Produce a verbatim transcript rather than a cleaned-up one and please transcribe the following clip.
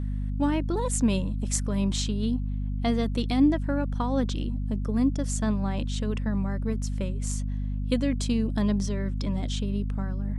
"Why, bless me!" exclaimed she, as at the end of her apology a glint of sunlight showed her Margaret's face, hitherto unobserved in that shady parlor.